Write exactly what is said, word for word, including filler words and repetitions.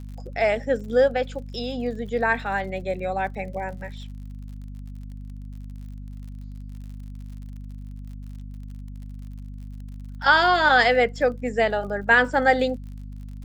eee, hızlı ve çok iyi yüzücüler haline geliyorlar penguenler. A! Evet, çok güzel olur. Ben sana link